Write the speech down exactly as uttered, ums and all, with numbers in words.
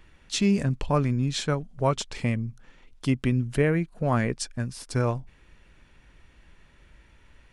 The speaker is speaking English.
Chi and Polynesia watched him, keeping very quiet and still.